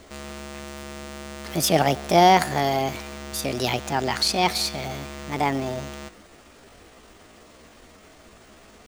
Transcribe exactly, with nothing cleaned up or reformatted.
Monsieur le recteur, euh, monsieur le directeur de la recherche, euh, madame et